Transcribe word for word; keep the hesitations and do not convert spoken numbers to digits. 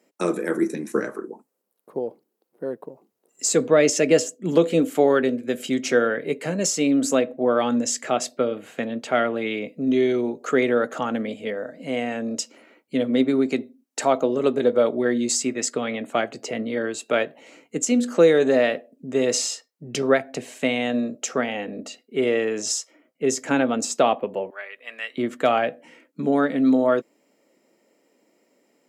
of everything for everyone. Cool. Very cool. So Bryce, I guess looking forward into the future, it kind of seems like we're on this cusp of an entirely new creator economy here. And, you know, maybe we could talk a little bit about where you see this going in five to ten years, but it seems clear that this direct to fan trend is, is kind of unstoppable, right? And that you've got more and more